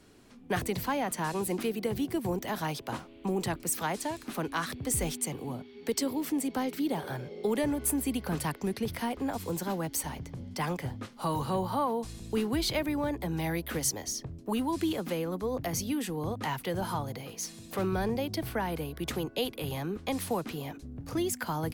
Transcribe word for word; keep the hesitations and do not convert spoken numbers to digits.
Nach den Feiertagen sind wir wieder wie gewohnt erreichbar. Montag bis Freitag von acht bis sechzehn Uhr. Bitte rufen Sie bald wieder an oder nutzen Sie die Kontaktmöglichkeiten auf unserer Website. Danke. Ho, ho, ho. We wish everyone a Merry Christmas. We will be available as usual after the holidays, from Monday to Friday between eight a m and four p m Please call again.